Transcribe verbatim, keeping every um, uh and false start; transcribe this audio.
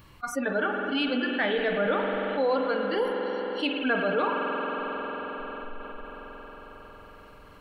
மசிலில் வரும், த்ரீ வந்து தையில் வரும், ஃபோர் வந்து ஹிப்பில் வரும்,